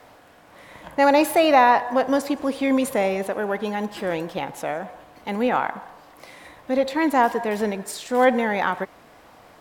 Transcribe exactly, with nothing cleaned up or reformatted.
Now, when I say that, what most people hear me say is that we're working on curing cancer, and we are. But it turns out that there's an extraordinary opportunity